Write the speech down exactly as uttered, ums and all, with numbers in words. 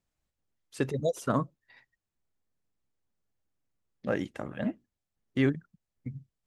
Você tem noção. Aí, tá vendo? Eu.